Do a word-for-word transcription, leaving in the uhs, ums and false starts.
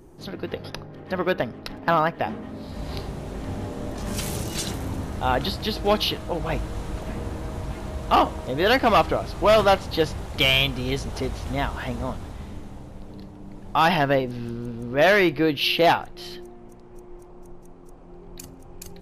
It's not a good thing. Never a good thing. I don't like that. Uh, just, just watch it. Oh, wait. Oh, maybe they don't come after us. Well, that's just dandy, isn't it? Now, hang on. I have a very good shout.